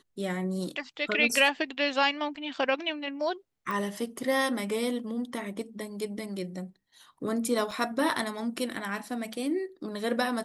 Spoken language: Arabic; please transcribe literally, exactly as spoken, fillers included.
يعني تفتكري خلاص. جرافيك ديزاين ممكن يخرجني من المود؟ على فكرة مجال ممتع جدا جدا جدا، وانتي لو حابة انا ممكن، انا عارفة مكان من غير بقى ما